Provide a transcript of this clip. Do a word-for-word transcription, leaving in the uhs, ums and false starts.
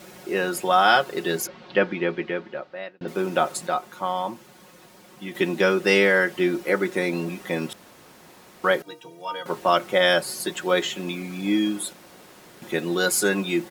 is live. It is w w w dot bad in the boondocks dot com. You can go there, do everything. You can directly to whatever podcast situation you use. You can listen. You